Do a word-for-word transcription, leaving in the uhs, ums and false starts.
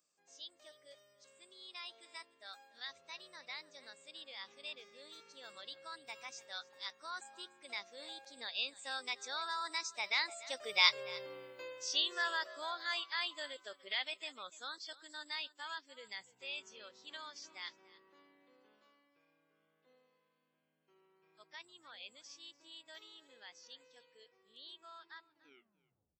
新曲、Kiss Me Like That はふたりの男女のスリルあふれる雰囲気を盛り込んだ歌詞とアコースティックな雰囲気の演奏が調和をなしたダンス曲だ。神話は後輩アイドルと比べても遜色のないパワフルなステージを披露した。他にも エヌシーティー ドリームは新曲、We Go Up